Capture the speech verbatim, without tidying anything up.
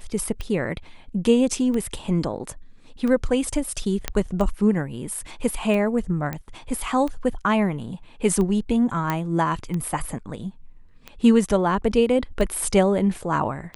disappeared, gaiety was kindled. He replaced his teeth with buffooneries, his hair with mirth, his health with irony, his weeping eye laughed incessantly. He was dilapidated, but still in flower.